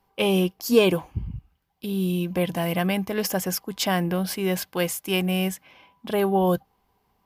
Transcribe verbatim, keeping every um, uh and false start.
eh, quiero, y verdaderamente lo estás escuchando, si después tienes rebote